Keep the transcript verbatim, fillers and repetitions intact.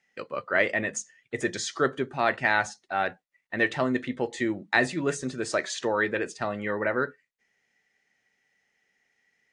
book, right? And it's it's a descriptive podcast, uh, and they're telling the people to, as you listen to this like story that it's telling you or whatever,